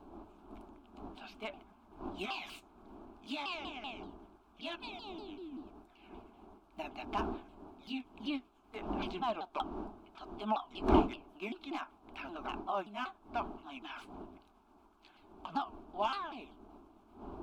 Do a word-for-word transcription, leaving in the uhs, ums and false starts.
そして、イエスイエスイエスなんだか、ギュッギュッって始まると、とっても愉快で元気な単語が多いなと思います。この Why